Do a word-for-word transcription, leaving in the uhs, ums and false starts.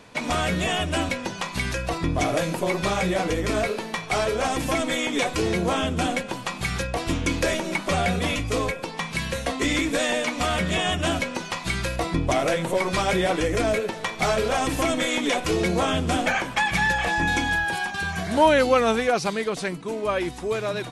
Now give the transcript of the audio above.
Mañana, para informar y alegrar a la familia cubana, tempranito y de mañana, para informar y alegrar a la familia cubana. Muy buenos días, amigos en Cuba y fuera de